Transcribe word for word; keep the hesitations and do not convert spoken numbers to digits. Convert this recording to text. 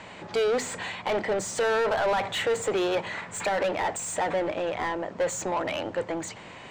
reduce and conserve electricity starting at seven A M this morning. Good things.